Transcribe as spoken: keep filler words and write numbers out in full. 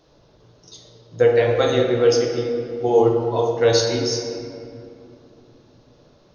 The Temple University Board of Trustees.